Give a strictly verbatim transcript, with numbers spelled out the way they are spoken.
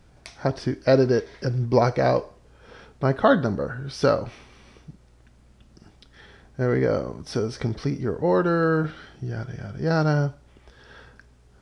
have to edit it and block out my card number. So there we go. It says complete your order, yada, yada, yada.